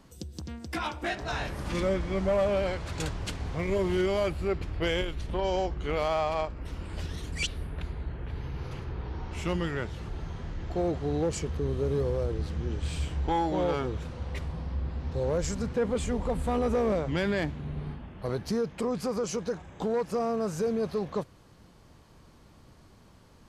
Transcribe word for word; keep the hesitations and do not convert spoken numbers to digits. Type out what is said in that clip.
Presmaka, rodila se petokrat. Što mi greš? Колко лошо те удари ова, разбираш. Колко удари? Ова што те тепаше у кафаната, бе. Мене? Абе, тие тројцата што те клоцаа на земјата у кафаната.